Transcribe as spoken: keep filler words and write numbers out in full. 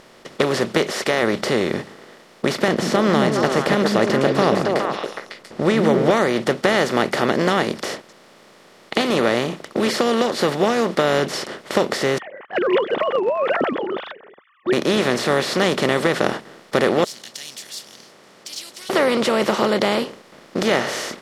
It was a bit scary too. We spent some nights at a campsite in the park. We were worried the bears might come at night. Anyway, we saw lots of wild birds, foxes. We even saw a snake in a river, but it wasn't a dangerous one. Did your brother enjoy the holiday? Yes,